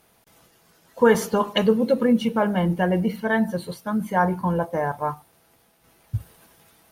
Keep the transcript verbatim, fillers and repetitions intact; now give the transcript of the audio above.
Questo è dovuto principalmente alle differenze sostanziali con la Terra.